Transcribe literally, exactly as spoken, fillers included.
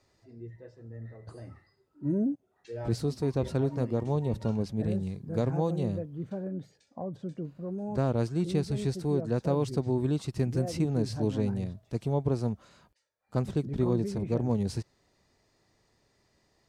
Присутствует абсолютная гармония в том измерении. Гармония. Да, различия существуют для того, чтобы увеличить интенсивность служения. Таким образом, конфликт приводится в гармонию.